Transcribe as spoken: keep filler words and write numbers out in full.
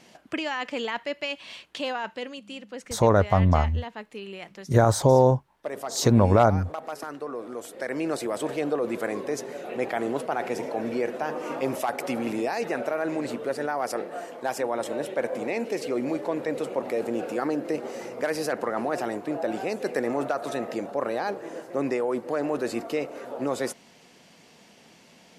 privada, que es la A P P, que va a permitir pues que se pueda dar la factibilidad. Entonces, 야소 va, va pasando los, los términos y va surgiendo los diferentes mecanismos para que se convierta en factibilidad y ya entrar al municipio a hacer la, las evaluaciones pertinentes, y hoy muy contentos porque definitivamente gracias al programa de Salento Inteligente tenemos datos en tiempo real donde hoy podemos decir que nos está